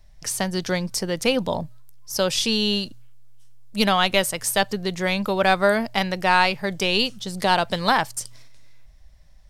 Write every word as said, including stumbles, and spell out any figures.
sends a drink to the table. So she, you know, I guess accepted the drink or whatever. And the guy, her date, just got up and left.